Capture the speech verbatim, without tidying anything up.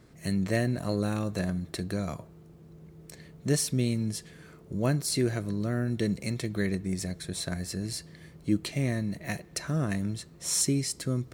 and then allow them to go. This means once you have learned and integrated these exercises, you can, at times, cease to